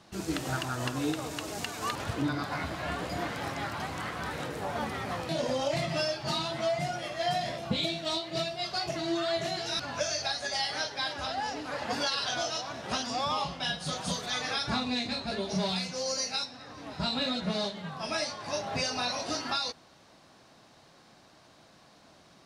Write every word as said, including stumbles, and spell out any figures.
โอ้โหเปิดกองดูดิตีกองโดยไม่ต้องดูเลยนะเรื่องการแสดงครับการทำบุญลาครับขนมพองแบบสดๆเลยนะครับทำไงครับขนมพองดูเลยครับทำให้มันพองทำให้เขาเตรียมมาเขาขึ้นเป้า